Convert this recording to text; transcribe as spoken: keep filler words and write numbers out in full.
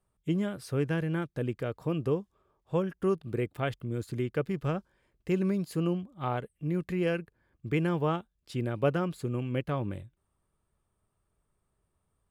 ᱤᱧᱟᱹᱜ ᱥᱚᱭᱫᱟ ᱨᱮᱱᱟᱜ ᱛᱟᱹᱞᱤᱠᱟ ᱠᱷᱚᱱᱫᱚ ᱦᱳᱞ ᱛᱨᱩᱛᱷ ᱵᱨᱮᱠᱯᱷᱟᱥᱴ ᱢᱩᱭᱮᱥᱞᱤ, ᱠᱟᱯᱤᱵᱷᱟ ᱛᱤᱞᱢᱤᱧ ᱥᱩᱱᱩᱢ ᱟᱨ ᱱᱤᱣᱴᱨᱤᱚᱨᱜ ᱵᱮᱱᱟᱣᱟᱜ ᱪᱤᱱᱟᱵᱟᱫᱟᱢ ᱥᱩᱱᱩᱢ ᱢᱮᱴᱟᱣ ᱢᱮ ᱾